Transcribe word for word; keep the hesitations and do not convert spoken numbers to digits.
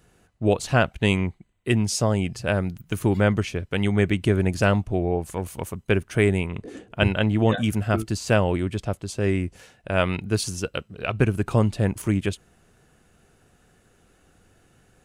what's happening inside um, the full membership, and you'll maybe give an example of, of, of a bit of training, and, and you won't yeah. even have to sell. You'll just have to say, um, this is a, a bit of the content free, just